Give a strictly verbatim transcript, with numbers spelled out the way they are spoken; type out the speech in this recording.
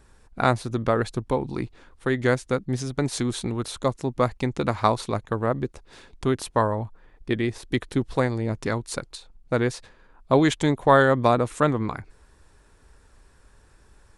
answered the barrister boldly, for he guessed that Missus Bensusan would scuttle back into the house like a rabbit to its burrow did he speak too plainly at the outset. That is, I wish to inquire about a friend of mine.